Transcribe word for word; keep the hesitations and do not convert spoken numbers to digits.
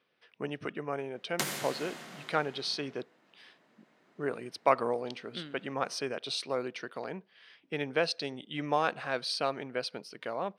When you put your money in a term deposit, you kind of just see that really it's bugger all interest, mm. but you might see that just slowly trickle in. In investing, you might have some investments that go up